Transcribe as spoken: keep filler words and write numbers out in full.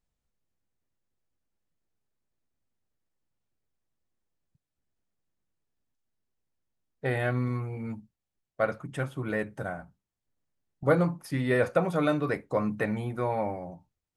Em, para escuchar su letra. Bueno, si estamos hablando de contenido